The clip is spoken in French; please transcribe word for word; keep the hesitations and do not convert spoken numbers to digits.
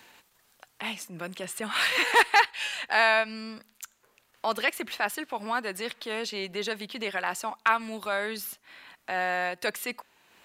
Hey, c'est une bonne question. euh, on dirait que c'est plus facile pour moi de dire que j'ai déjà vécu des relations amoureuses euh, toxiques